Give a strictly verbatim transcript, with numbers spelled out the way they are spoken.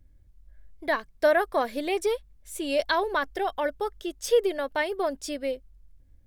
ଡାକ୍ତର କହିଲେ ଯେ ସିଏ ଆଉ ମାତ୍ର ଅଳ୍ପ କିଛି ଦିନ ପାଇଁ ବଞ୍ଚିବେ ।